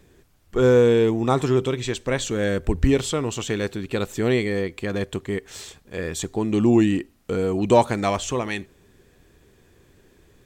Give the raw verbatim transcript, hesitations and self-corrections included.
Eh, un altro giocatore che si è espresso è Paul Pierce, non so se hai letto dichiarazioni che, che ha detto che eh, secondo lui eh, Udoka andava solamente